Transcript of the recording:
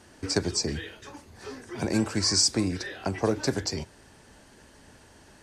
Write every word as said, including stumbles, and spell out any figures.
activity and increases speed and productivity.